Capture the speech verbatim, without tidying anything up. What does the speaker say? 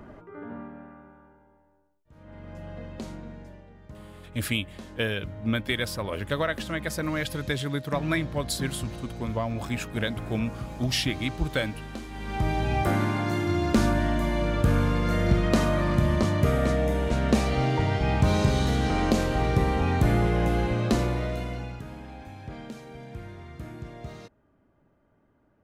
Enfim, uh, manter essa lógica. Agora a questão é que essa não é a estratégia eleitoral, nem pode ser, sobretudo quando há um risco grande como o Chega. E, portanto,